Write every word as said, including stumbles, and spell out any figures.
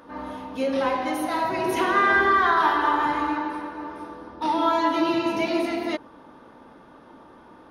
Get like this every time. On these days it feels